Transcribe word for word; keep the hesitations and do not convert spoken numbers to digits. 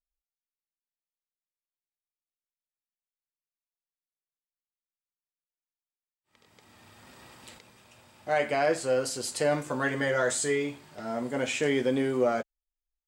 Alright guys, uh, this is Tim from Ready Made R C. Uh, I'm going to show you the new uh,